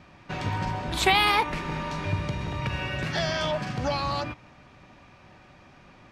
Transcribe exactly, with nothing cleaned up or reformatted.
Trip!